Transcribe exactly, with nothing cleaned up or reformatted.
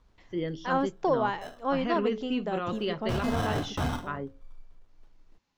Ilyen I was something told no. what oh you're not making the team because cannot write super power